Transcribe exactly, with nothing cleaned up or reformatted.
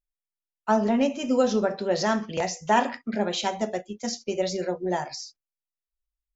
El graner té dues obertures àmplies d'arc rebaixat de petites pedres irregulars.